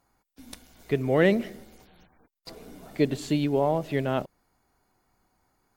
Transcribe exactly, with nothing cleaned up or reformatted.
Good morning. Good to see you all. If you're not